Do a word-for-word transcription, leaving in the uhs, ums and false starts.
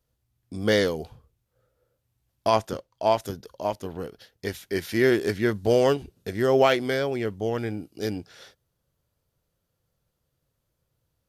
male off the off the off the rip. If if you're if you're born if you're a white male when you're born in in